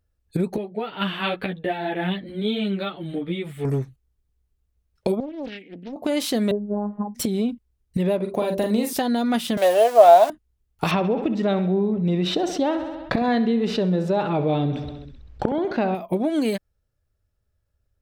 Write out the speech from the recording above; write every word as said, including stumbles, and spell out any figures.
bikorwa aha kadaara ninga omu biivuru. Obumwe ebyokweshemerera hati nibabikwataniisa n'amashemererwa ahabw'okugira ngu nibishasha kandi bishemeza abantu. Kwonka obumwe